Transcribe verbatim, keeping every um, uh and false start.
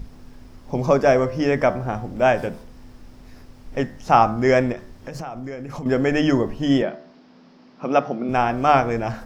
ผมเข้าใจว่าพี่จะกลับมาหาผมได้แต่ไอ้สามเดือนเนี่ยไอ้สามเดือนที่ผมจะไม่ได้อยู่กับพี่อ่ะสำหรับผมมันนานมากเลยนะ